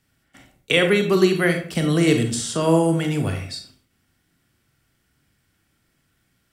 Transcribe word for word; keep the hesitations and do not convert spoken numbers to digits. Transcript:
Every believer can live in so many ways.